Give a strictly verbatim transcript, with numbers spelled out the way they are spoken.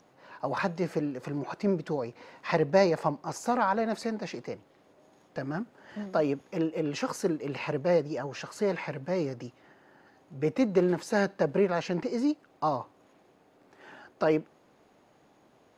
او حد في في المحيطين بتوعي حربايه فمأثره عليا نفسيا، ده شيء تاني. تمام؟ مم. طيب الشخص الحربايه دي او الشخصيه الحربايه دي بتدي لنفسها التبرير عشان تأذي؟ اه. طيب